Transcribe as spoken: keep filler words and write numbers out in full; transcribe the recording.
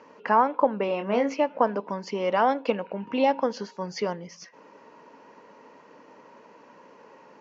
criticaban con vehemencia cuando consideraban que no cumplía con sus funciones.